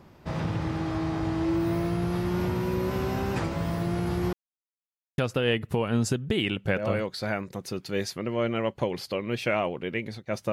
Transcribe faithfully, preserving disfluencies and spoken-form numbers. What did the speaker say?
Kastar ägg på ens bil, Peter. Det har ju också hänt naturligtvis. Men det var ju när det var Polestar. Nu kör Audi. Det är ingen som kastar